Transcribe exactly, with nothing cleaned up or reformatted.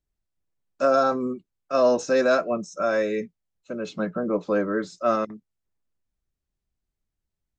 Um, I'll say that once I finish my Pringle flavors. Um,